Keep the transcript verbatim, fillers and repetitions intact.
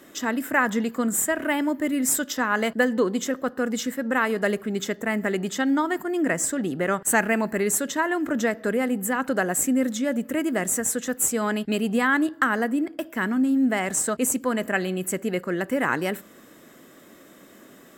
Sociali fragili con Sanremo per il sociale dal dodici al quattordici febbraio dalle quindici e trenta alle diciannove con ingresso libero. Sanremo per il sociale è un progetto realizzato dalla sinergia di tre diverse associazioni, Meridiani, Aladdin e Canone Inverso, e si pone tra le iniziative collaterali al